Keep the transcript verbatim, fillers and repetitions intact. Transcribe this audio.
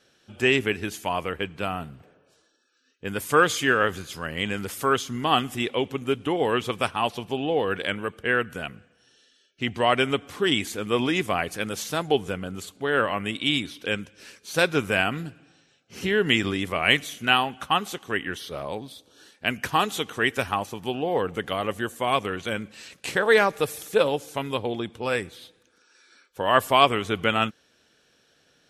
David his father had done. In the first year of his reign, in the first month, he opened the doors of the house of the Lord and repaired them. He brought in the priests and the Levites and assembled them in the square on the east and said to them, "Hear me, Levites, now consecrate yourselves and consecrate the house of the Lord, the God of your fathers, and carry out the filth from the holy place. For our fathers have been un-